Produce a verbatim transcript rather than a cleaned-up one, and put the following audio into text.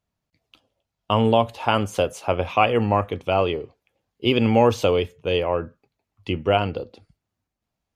Unlocked handsets have a higher market value, even more so if they are debranded.